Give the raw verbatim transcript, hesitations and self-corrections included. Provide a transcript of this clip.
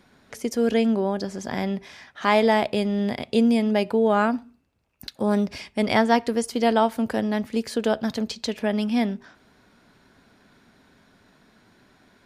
Ringo, das ist ein Heiler in Indien bei Goa. Und wenn er sagt, du wirst wieder laufen können, dann fliegst du dort nach dem Teacher Training hin.